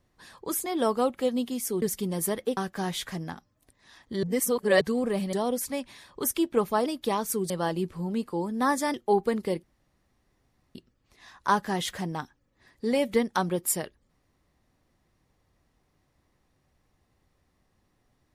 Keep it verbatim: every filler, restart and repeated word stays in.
उसने log out करने की सोच, उसकी नजर एक आकाश खन्ना दूर रहने और उसने उसकी प्रोफाइल में क्या सोचने वाली भूमि को ना जान ओपन कर। आकाश खन्ना लिव्ड इन अमृतसर।